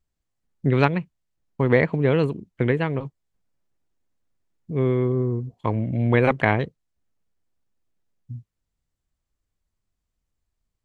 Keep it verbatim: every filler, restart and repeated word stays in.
Nhiều răng đấy. Hồi bé không nhớ là Dũng từng lấy răng đâu. Ừ, khoảng mười lăm cái.